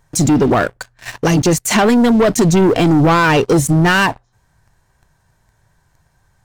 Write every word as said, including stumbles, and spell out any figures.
to do the work. Like, just telling them what to do and why is not